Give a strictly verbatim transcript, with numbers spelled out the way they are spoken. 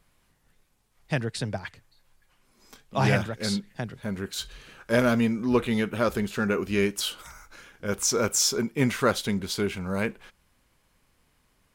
Hendrickson back. Oh, yeah, Hendricks. And Hendricks. Hendricks. And I mean, looking at how things turned out with Yates, that's that's an interesting decision, right?